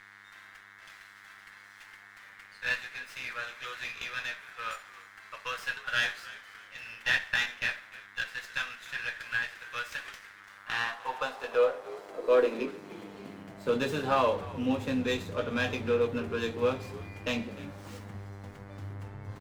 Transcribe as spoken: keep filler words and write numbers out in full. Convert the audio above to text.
So as you can see, while closing, even if uh, a person arrives in that time cap, the system still recognizes the person and opens the door accordingly. So this is how motion based automatic door opener project works. Thank you.